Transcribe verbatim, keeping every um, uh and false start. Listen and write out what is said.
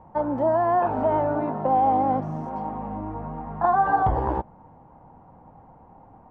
I'm the very best.